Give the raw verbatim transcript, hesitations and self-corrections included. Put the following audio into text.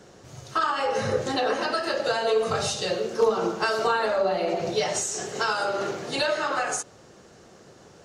Hi, I have like a burning question. Go on, um, fire away. Yes. Um, you know how Matt